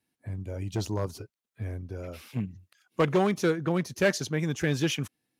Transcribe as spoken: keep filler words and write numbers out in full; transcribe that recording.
and uh, he just loves it. And uh, but going to going to Texas, making the transition